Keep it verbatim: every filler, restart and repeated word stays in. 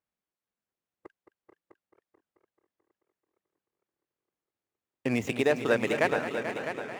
Ni siquiera sudamericana.